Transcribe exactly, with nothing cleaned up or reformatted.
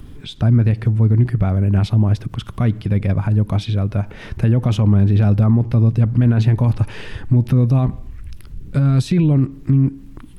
tai en mä tiedä, voiko nykypäivänä enää samaistua, koska kaikki tekee vähän joka sisältöä, tai joka someen sisältöä, mutta tota, ja mennään siihen kohta. Mutta tota, silloin niin